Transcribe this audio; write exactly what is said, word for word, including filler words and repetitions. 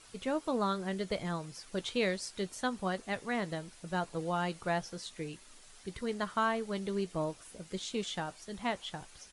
He drove along under the elms, which here stood somewhat at random about the wide grassless street, between the high windowy bulks of the shoe shops and hat shops.